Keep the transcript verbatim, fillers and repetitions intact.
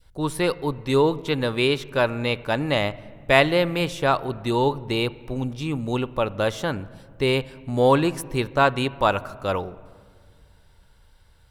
कुसै उद्योग च नवेश करने कन्नै पैह्‌लें म्हेशा उद्योग दे पूंजी मुल्ल प्रदर्शन ते मौलिक स्थिरता दी परख करो।